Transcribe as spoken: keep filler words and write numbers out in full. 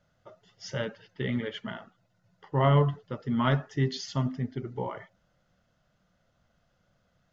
said the Englishman, proud that he might teach something to the boy.